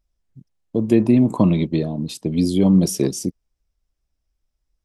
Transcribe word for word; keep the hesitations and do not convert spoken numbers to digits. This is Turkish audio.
O dediğim konu gibi yani işte vizyon meselesi.